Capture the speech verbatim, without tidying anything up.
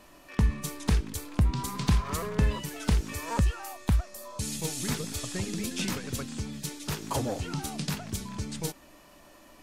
Well, Reba, I think it'd be cheaper if I... Come on.